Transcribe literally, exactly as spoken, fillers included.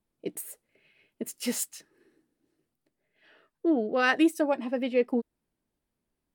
It's, it's just... Ooh, well, at least I won't have a video call